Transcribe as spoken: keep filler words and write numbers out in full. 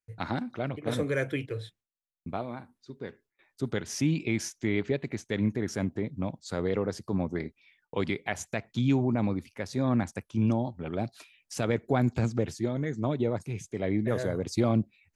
Ajá, claro, y no son claro. gratuitos. Va, va, súper, súper. Sí, este, fíjate que estaría interesante, ¿no? Saber ahora sí como de, oye, hasta aquí hubo una modificación, hasta aquí no, bla, bla. Saber cuántas versiones, ¿no? Lleva que este, la Biblia, o sea, Ajá. versión